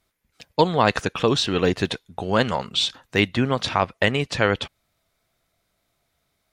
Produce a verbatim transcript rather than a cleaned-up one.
Unlike the closely related guenons, they do not have any territorial.